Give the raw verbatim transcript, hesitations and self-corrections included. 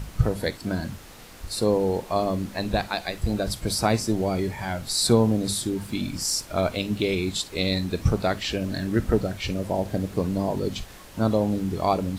perfect man. So, um, and that I, I think that's precisely why you have so many Sufis uh, engaged in the production and reproduction of alchemical knowledge, not only in the Ottoman